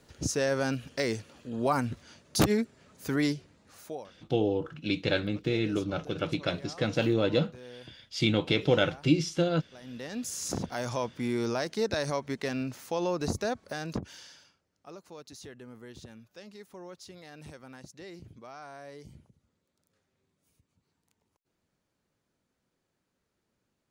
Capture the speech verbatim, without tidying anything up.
seven, eight. one, two, three, four. Por literalmente los narcotraficantes que han salido allá, sino que por artistas. I hope you like it. I hope you can follow the step, and I look forward to share demo version. Thank you for watching and have a nice day. Bye.